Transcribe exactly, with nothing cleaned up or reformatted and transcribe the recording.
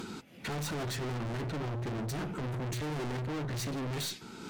Cal seleccionar el mètode a utilitzar en funció del mètode que sigui més